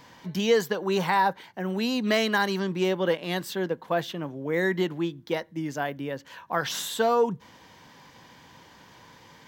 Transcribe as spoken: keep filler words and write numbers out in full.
ideas that we have, and we may not even be able to answer the question of where did we get these ideas, are so